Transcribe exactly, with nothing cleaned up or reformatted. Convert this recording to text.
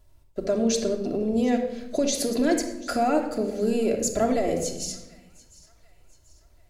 Потому что вот мне хочется узнать, как вы справляетесь.